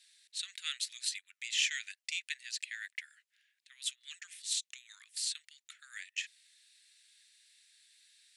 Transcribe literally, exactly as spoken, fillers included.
Sometimes Lucy would be sure that deep in his character, there was a wonderful store of simple courage.